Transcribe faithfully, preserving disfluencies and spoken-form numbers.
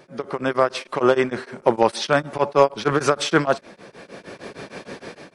dokonywać kolejnych obostrzeń po to, żeby zatrzymać